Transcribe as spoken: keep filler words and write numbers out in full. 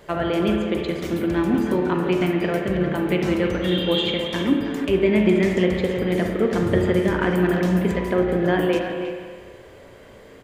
కావాలి అని ఎక్స్పెక్ట్ చేసుకుంటున్నాము. సో కంప్లీట్ అయిన తర్వాత నేను కంప్లీట్ వీడియో కూడా నేను పోస్ట్ చేస్తాను. ఏదైనా డిజైన్ సెలెక్ట్ చేసుకునేటప్పుడు కంపల్సరీగా అది మన రూమ్కి సెట్ అవుతుందా లేదా